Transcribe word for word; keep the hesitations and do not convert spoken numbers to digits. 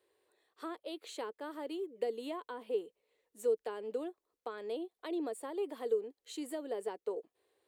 हा एक शाकाहारी दलिया आहे जो तांदूळ, पाने आणि मसाले घालून शिजवला जातो.